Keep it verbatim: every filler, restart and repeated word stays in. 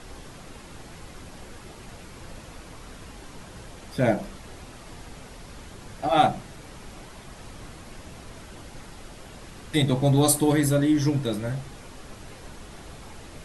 Certo. Ah, sim, tô com duas torres ali juntas, né?